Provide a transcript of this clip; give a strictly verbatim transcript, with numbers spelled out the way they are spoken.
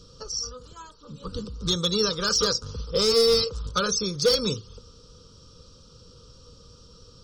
Buenos días. Okay, bienvenida, gracias. Eh, ahora sí, Jamie.